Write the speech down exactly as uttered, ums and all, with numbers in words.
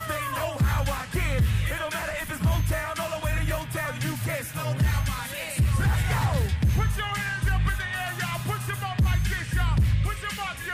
They know how I get. It don't matter if it's Motown all the way to your town. You can't slow down my head. Let's go. Put your hands up in the air, y'all. Put them up like this, y'all. Put them up, y'all.